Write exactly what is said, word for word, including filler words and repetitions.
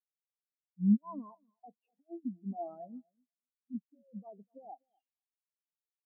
not a changed mind controlled by the flesh.